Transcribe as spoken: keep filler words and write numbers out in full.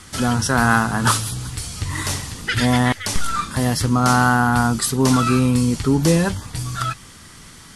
lang sa ano. Kaya, kaya sa mga gusto ko maging YouTuber,